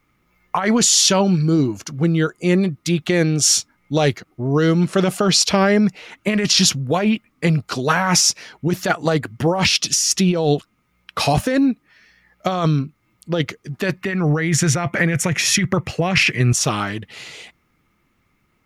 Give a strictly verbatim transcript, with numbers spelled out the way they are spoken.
I was so moved when you're in Deacon's like room for the first time and it's just white and glass with that like brushed steel coffin um like that then raises up and it's like super plush inside.